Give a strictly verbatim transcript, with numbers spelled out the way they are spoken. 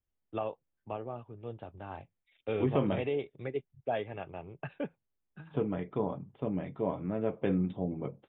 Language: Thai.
เราบัดว่าคุณต้นจำได้เอออุ้ยสมัย แบบไม่ได้ไม่ได้ไกลขนาดนั้น สมัยก่อนสมัยก่อนน่าจะเป็นธงแบบ